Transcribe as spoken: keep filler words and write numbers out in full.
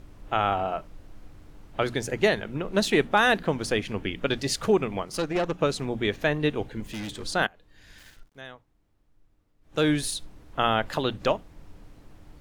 uh, I was going to say, again, not necessarily a bad conversational beat, but a discordant one. So the other person will be offended or confused or sad. Now, those uh, colored dot